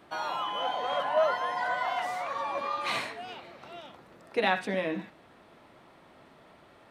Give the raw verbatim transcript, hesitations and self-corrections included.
Good afternoon.